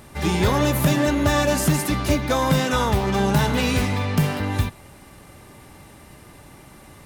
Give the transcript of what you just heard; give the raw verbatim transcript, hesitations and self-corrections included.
The only thing that matters is to keep going on. All I need